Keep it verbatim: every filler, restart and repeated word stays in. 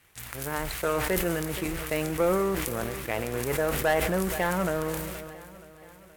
I saw fiddling in the shoe thing, bro. She wanted granny with a bad no count.